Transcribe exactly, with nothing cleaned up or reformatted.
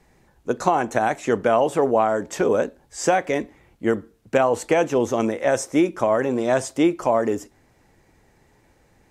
the contacts, your bells are wired to it. Second, your bell schedule's on the S D card, and the S D card is